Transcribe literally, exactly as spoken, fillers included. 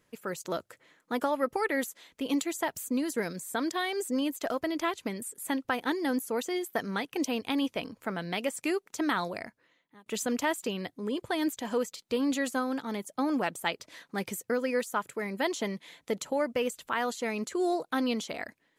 first look. Like all reporters, The Intercept's newsroom sometimes needs to open attachments sent by unknown sources that might contain anything from a mega scoop to malware. After some testing, Lee plans to host Danger Zone on its own website, like his earlier software invention, the Tor-based file-sharing tool OnionShare.